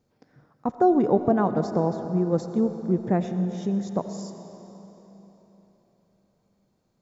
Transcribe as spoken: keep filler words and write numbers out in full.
After we opened out the stores, we were still replenishing stocks.